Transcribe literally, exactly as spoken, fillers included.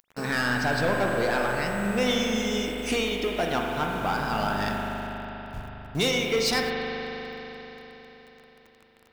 Hà sa số các vị A La Hán nghi khi chúng ta nhập thánh quả A La Hán, nghi cái sắc